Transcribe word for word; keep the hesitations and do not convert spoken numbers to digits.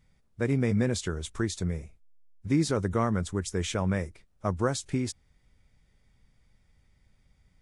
that he may minister as priest to me. These are the garments which they shall make, a breastpiece,